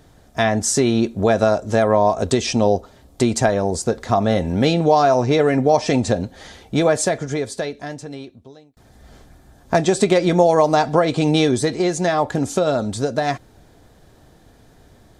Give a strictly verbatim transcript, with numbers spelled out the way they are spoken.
and see whether there are additional details that come in. Meanwhile, here in Washington, U S Secretary of State Antony Blinken. And just to get you more on that breaking news, it is now confirmed that there